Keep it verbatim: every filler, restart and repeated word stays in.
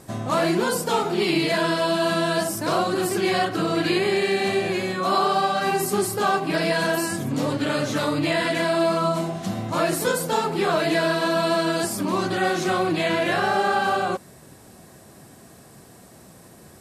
Oi, nustokļies, kaudas lietulī, oi, sustokļojas, mudra žaunėliau, oi, sustokļojas, mudra žaunėliau.